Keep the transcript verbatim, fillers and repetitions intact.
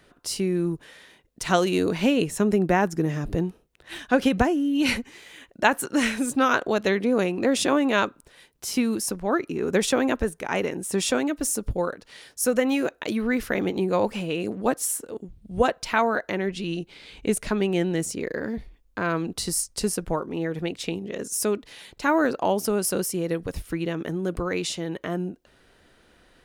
to tell you, hey, something bad's going to happen. Okay, bye. That's, that's not what they're doing. They're showing up to support you. They're showing up as guidance. They're showing up as support. So then you, you reframe it and you go, okay, what's, what tower energy is coming in this year um, to, to support me or to make changes? So tower is also associated with freedom and liberation and